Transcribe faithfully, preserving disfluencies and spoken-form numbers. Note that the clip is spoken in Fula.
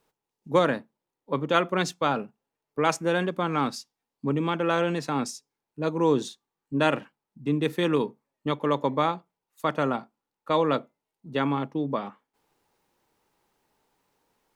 Gorée, hôpital principal, place de l'indépendance, monument de la renaissance, Lac Rose, Ndar, Dindéfélo, Niokolo-Koba, Fatala, Kaolack, Jama Touba.